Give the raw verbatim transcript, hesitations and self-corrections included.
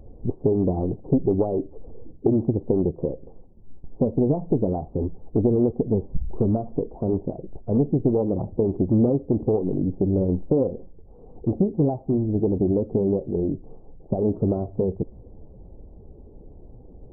the swing down, keep the weight into the fingertips. So for the rest of the lesson, we're going to look at this chromatic handshake, and this is the one that I think is most important that you should learn first. In future lessons, we're going to be looking at the semi-chromatic,